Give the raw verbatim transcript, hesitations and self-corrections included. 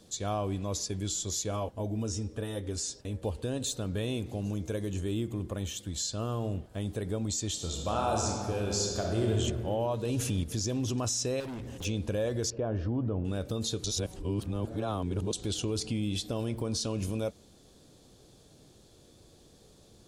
social e nosso serviço social, algumas entregas importantes também, como entrega de veículo para a instituição, entregamos cestas básicas, cadeiras de roda, enfim, fizemos uma série de entregas que ajudam, né, tanto as pessoas que estão em condição de vulnerabilidade